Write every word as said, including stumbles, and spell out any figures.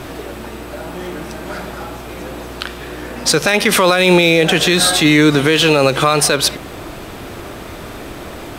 So thank you for letting me introduce to you the vision and the concepts